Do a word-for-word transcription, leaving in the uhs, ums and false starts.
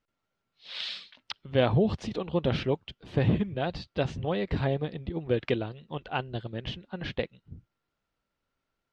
Wer hochzieht und runterschluckt, verhindert, dass neue Keime in die Umwelt gelangen und andere Menschen anstecken.